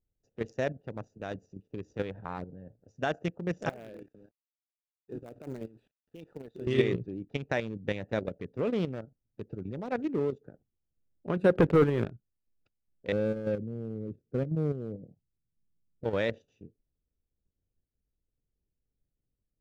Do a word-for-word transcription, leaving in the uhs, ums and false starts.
Você percebe que é uma cidade assim, que cresceu errado, né? A cidade tem que começar. É, né? Exatamente. Quem começou direito? E quem tá indo bem até agora? Petrolina. Petrolina é maravilhoso, cara. Onde é Petrolina? É no extremo oeste.